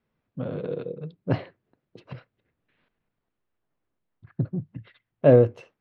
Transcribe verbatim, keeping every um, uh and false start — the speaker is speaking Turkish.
Eee Evet.